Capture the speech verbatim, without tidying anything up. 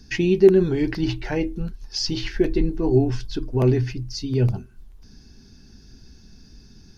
verschiedene Möglichkeiten, sich für den Beruf zu qualifizieren.